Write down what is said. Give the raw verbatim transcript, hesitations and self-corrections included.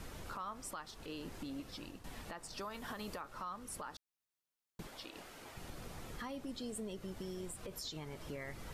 com slash ABG. That's joinhoney.com slash G. Hi, A B Gs and A B Bs. It's Janet here.